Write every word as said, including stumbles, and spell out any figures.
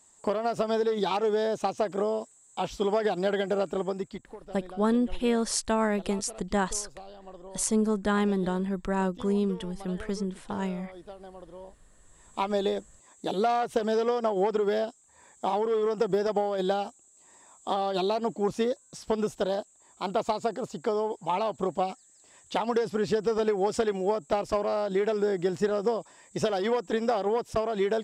Corona ಸಮಯದಲ್ಲಿ ಯಾರುವೆ ಶಾಸಕರು ಅಷ್ಟು ಸುಲಭವಾಗಿ ಹನ್ನೆರಡು ಗಂಟೆ ರಾತ್ರಿ ಬಂದು ಕಿಟ್ ಕೊಡ್ತಾರೆ. Like one pale star against the dusk, a single diamond on her brow gleamed with imprisoned fire. ಆಮೇಲೆ ಎಲ್ಲ ಸಮಯದಲ್ಲೂ ನಾವು ಹೋದ್ರುವೆ ಅವರು ಇರುವಂಥ ಭೇದ ಭಾವ ಇಲ್ಲ, ಎಲ್ಲರನ್ನೂ ಕೂರಿಸಿ ಸ್ಪಂದಿಸ್ತಾರೆ. ಅಂಥ ಶಾಸಕರು ಸಿಕ್ಕೋದು ಭಾಳ ಅಪರೂಪ. ಚಾಮುಂಡೇಶ್ವರಿ ಕ್ಷೇತ್ರದಲ್ಲಿ ಹೋದ ಸಲ ಮೂವತ್ತಾರು ಸಾವಿರ ಲೀಡಲ್ಲಿ ಗೆಲ್ಸಿರೋದು ಈ ಸಲ ಐವತ್ತರಿಂದ ಅರವತ್ತು ಸಾವಿರ ಲೀಡಲ್ಲಿ